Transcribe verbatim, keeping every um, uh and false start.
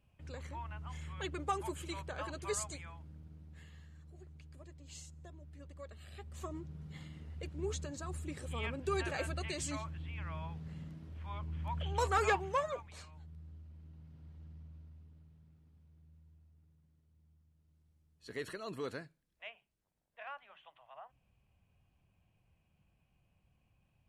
uitleggen. Maar ik ben bang voor vliegtuigen, dat wist hij. Oh, ik word het die stem ophield, ik word er gek van. Ik moest en zou vliegen van hem en doordrijven, dat is hij. Wat nou je mond? Ze geeft geen antwoord, hè? Nee, de radio stond toch wel aan?